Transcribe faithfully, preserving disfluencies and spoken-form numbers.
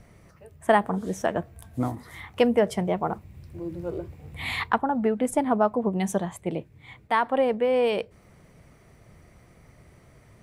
sir आपको स्वागत केमती अच्छा आप बहुत भल आप ब्यूटिशियन हवा को भुवनेश्वर आसते तापर एबे